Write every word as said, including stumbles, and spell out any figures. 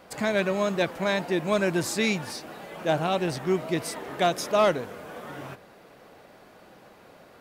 It's kind of the one that planted one of the seeds that how this group gets got started.